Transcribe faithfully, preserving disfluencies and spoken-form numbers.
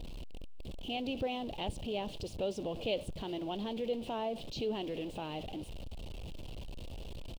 Handy brand S P F disposable kits come in one hundred five, two hundred five, and